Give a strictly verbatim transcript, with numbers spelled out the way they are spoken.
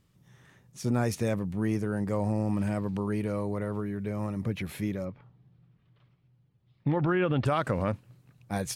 It's nice to have a breather and go home and have a burrito, whatever you're doing, and put your feet up. More burrito than taco, huh? That's